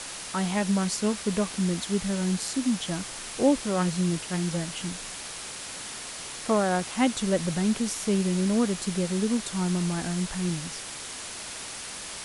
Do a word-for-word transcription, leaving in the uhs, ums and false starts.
I have myself the documents with her own signature authorizing the transaction. For I've had to let the bankers see them in order to get a little time on my own payments.